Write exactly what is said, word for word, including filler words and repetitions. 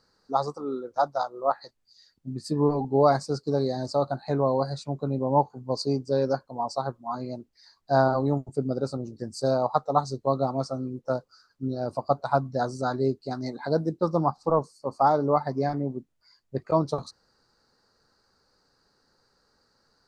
اللحظات اللي بتعدي على الواحد بتسيب جواه إحساس كده، يعني سواء كان حلو أو وحش. ممكن يبقى موقف بسيط زي ضحك مع صاحب معين، آه، أو يوم في المدرسة مش بتنساه، أو حتى لحظة وجع مثلا أنت فقدت حد عزيز عليك. يعني الحاجات دي بتفضل محفورة في في عقل الواحد يعني، وبتكون شخصية.